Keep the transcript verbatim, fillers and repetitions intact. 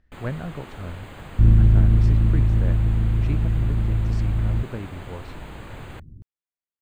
When I got home, I found Missus Briggs there. She had looked in to see how the baby was.